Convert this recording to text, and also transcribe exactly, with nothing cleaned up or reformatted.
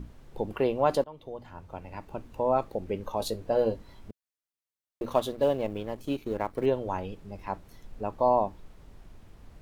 ผมเกรงว่าจะต้องโทรถามก่อนนะครับเพราะเพราะว่าผมเป็น call center คือ call center เนี่ยมีหน้าที่คือรับเรื่องไว้นะครับแล้วก็